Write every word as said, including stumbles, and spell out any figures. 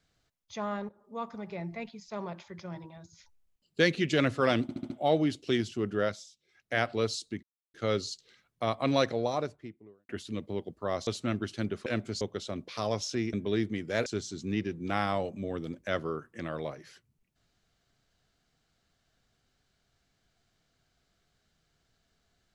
John, welcome again. Thank you so much for joining us. Thank you, Jennifer. I'm always pleased to address Atlas because uh, unlike a lot of people who are interested in the political process, members tend to focus on policy. And believe me, that is needed now more than ever in our life.